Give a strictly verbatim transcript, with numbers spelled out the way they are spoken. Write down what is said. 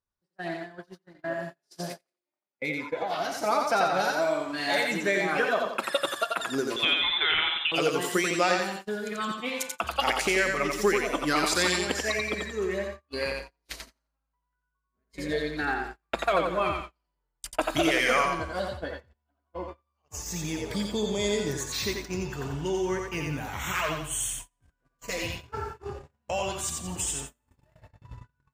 Man, what you think, man? eighty. Oh, that's what I'm talking about. Oh, man. eighty, baby, go. I live, a, I live a free life. I care, but I'm free. You know what I'm saying? Yeah. thirty-nine. Oh, yeah, y'all. See, people, man, there's chicken galore in the house. Okay? All exclusive.